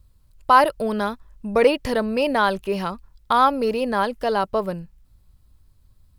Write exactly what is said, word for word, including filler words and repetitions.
ਪਰ ਉਹਨਾਂ ਬੜੇ ਠਰੰਮੇ ਨਾਲ ਕੀਹਾ, ਆ ਮੇਰੇ ਨਾਲ ਕਲਾ-ਭਵਨ.